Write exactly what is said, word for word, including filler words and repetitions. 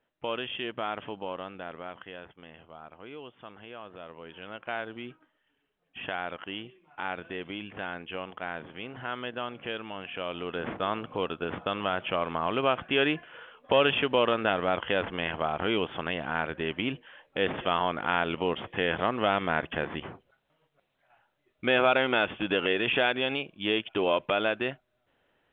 بارش برف و باران در برخی از محورهای استان‌های آذربایجان غربی، شرقی، اردبیل، زنجان، قزوین، همدان، کرمانشاه، لرستان، کردستان و چهارمحال و بختیاری. بارش باران در برخی از محورهای استان‌های اردبیل، اصفهان، البرز، تهران و مرکزی. محورهای مسدود غیر شهریانی: یک، دوآب بلده،